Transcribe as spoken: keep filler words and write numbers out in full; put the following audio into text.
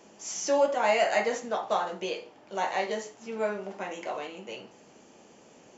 so tired I just knocked out on the bed like I just didn't even remove my makeup or anything